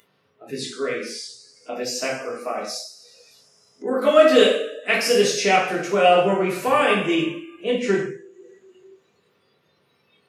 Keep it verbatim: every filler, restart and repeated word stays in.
of his grace, of his sacrifice. We're going to Exodus chapter twelve, where we find the intro